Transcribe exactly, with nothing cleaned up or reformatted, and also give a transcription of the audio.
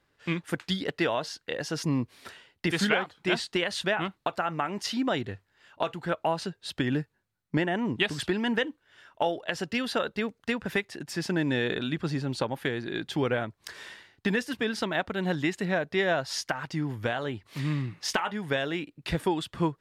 Mm. Fordi at det også, altså sådan, det, det, er, fylder, svært. Det, er, det er svært, mm. og der er mange timer i det. Og du kan også spille med en anden. Yes. Du kan spille med en ven. Og altså, det er jo, så, det er jo, det er jo perfekt til sådan en, uh, lige præcis en sommerferietur der. Det næste spil, som er på den her liste her, det er Stardew Valley. Mm. Stardew Valley kan fås på